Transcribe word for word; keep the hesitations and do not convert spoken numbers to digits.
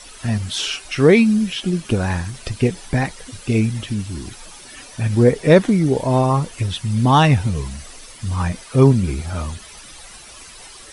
I am strangely glad to get back again to you, and wherever you are is my home, my only home.